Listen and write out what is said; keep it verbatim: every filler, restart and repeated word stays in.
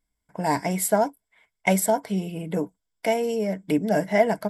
hoặc là a sốt. a sốt thì được cái điểm lợi thế là có